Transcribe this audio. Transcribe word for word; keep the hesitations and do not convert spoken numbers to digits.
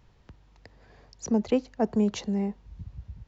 смотреть отмеченные